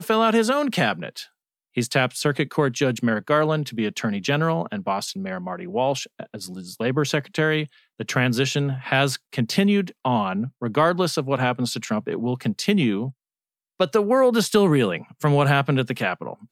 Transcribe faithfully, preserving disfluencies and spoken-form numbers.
fill out his own cabinet. He's tapped Circuit Court Judge Merrick Garland to be Attorney General and Boston Mayor Marty Walsh as his Labor Secretary. The transition has continued on. Regardless of what happens to Trump, it will continue. But the world is still reeling from what happened at the Capitol.